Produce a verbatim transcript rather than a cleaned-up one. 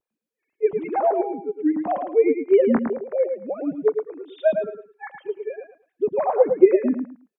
If we now move the three pathway in one point one six from the seventh axis, the bar again